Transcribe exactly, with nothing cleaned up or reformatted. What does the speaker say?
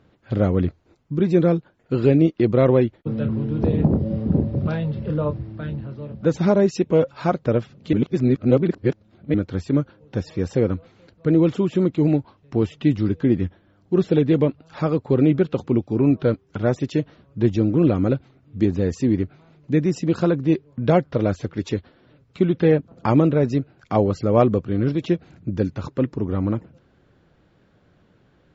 راولي. بریجنرال غنی ابرار وای د صحرای سی په هر طرف کې نبی مترسمه تصفیه شوې ده. په نیول شو سیمه کې هم پوسټي جوړ کړي دي. ورسره دې به هغه کورنۍ بیرته خپل کورونو ته راسي چې د جنگونو لامل بې ځای شوي دي. د دې سیمې خلک دې ډاډ ترلاسه کړي چې کلیو ته امن راځي او وسلوال به پرې نږدې چې دلته خپل پروګرامونه